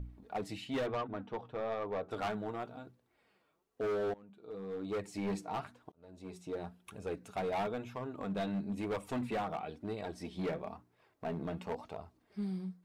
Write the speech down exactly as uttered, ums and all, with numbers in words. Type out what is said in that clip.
als ich hier war, meine Tochter war drei Monate alt und äh, jetzt sie ist acht und dann sie ist hier seit drei Jahren schon und dann sie war fünf Jahre alt, ne, als sie hier war, mein, meine Tochter. Mhm.